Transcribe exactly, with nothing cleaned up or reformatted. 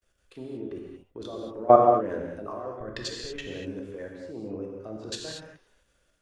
community was on a broad grin, and our participation in the affair seemingly unsuspected.